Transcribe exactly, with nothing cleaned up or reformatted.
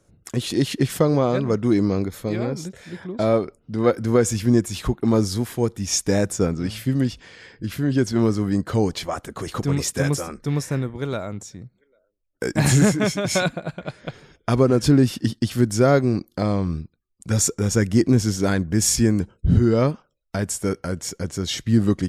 Ich, ich, ich fange mal an, ja. weil du eben angefangen ja, hast. Leg, leg los. Uh, du, du weißt, ich bin jetzt, ich gucke immer sofort die Stats an. So, ich fühle mich, ich fühle mich jetzt immer so wie ein Coach. Warte, ich gucke mal die Stats du musst, an. Du musst deine Brille anziehen. Aber natürlich, ich, ich würde sagen, ähm, das, das Ergebnis ist ein bisschen höher, als, da, als, als das Spiel wirklich